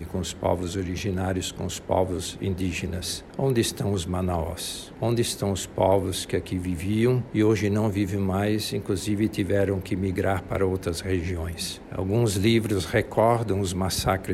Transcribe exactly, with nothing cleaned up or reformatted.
com os povos originários, com os povos indígenas. Onde estão os Manaós? Onde estão os povos que aqui viviam e hoje não vivem mais, inclusive tiveram que migrar para outras regiões? Alguns livros recordam os massacres